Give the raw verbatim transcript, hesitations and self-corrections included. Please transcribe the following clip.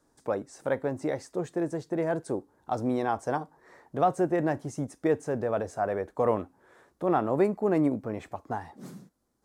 displej s frekvencí až sto čtyřicet čtyři hertzů a zmíněná cena dvacet jedna tisíc pět set devadesát devět korun. To na novinku není úplně špatné.